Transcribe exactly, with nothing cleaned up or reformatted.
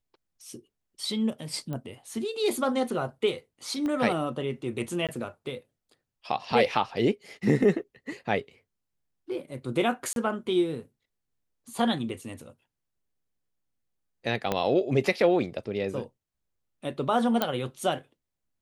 新ル、待って、スリーディーエス 版のやつがあって、新ルナのあたりっていう別のやつがあって、は、はい、は、はい。はい。で、えっと、デラックス版っていう、さらに別のやつがある。なんかまあお、めちゃくちゃ多いんだ、とりあえず。そう。えっと、バージョンがだからよっつある。